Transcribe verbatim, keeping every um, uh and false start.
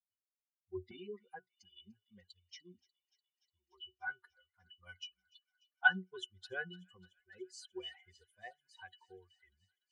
Mudir ad-Din met a Jew who was a banker and merchant, and was returning from a place where his affairs had called him